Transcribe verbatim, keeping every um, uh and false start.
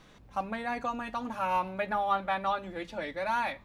ทำไม่ได้ก็ไม่ต้องทำไปนอนไปนอนอยู่เฉยๆก็ได้